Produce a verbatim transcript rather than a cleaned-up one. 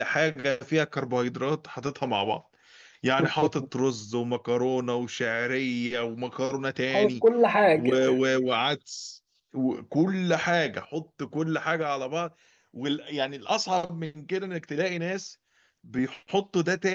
حاجة فيها كربوهيدرات حاططها مع بعض. يعني حاطط رز ومكرونة وشعرية ومكرونة حاطط تاني كل و... حاجة. و... وعدس وكل حاجة. حط كل حاجة على بعض. وال... يعني الأصعب من كده إنك تلاقي ناس بيحطوا ده